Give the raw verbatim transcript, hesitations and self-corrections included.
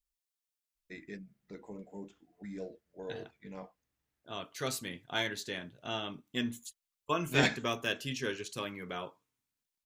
in the quote-unquote real world, yeah. you know? Uh, trust me, I understand. Um, and fun fact about that teacher I was just telling you about,